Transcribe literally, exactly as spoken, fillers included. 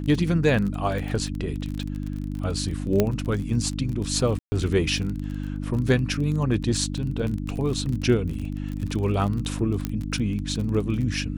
Yet even then I hesitated, as if warned by the instinct of self-preservation, from venturing on a distant and toilsome journey into a land full of intrigues and revolution.